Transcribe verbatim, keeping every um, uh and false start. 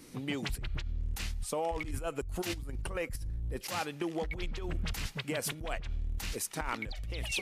music. So all these other crews and cliques that try to do what we do, guess what? It's time to pinch.